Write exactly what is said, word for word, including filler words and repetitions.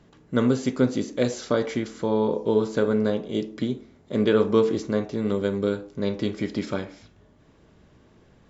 Number sequence IS S five three four O seven nine eight P and Date of birth IS nineteen November nineteen fifty five